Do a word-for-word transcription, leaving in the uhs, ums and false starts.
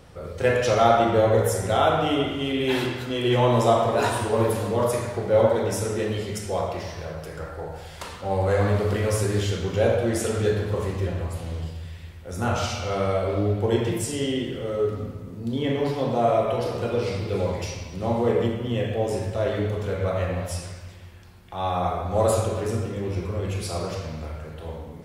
Trepča radi, Beograd se gradi, ili ono zapravo su govorili Crnogorci kako Beograd i Srbija njih eksploatišu, jel te, kako oni doprinose više budžetu i Srbija tu profitira na osnovu njih. Znaš, u politici nije nužno da to što predlažeš bude logično. Mnogo je bitnije poziv taj i upotreba emocija. A mora se to priznati Milu Đukanoviću sadašnjem, dakle, to